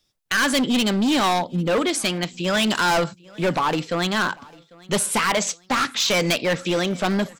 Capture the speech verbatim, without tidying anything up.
as I'm eating a meal, noticing the feeling of your body filling up, the satisfaction that you're feeling from the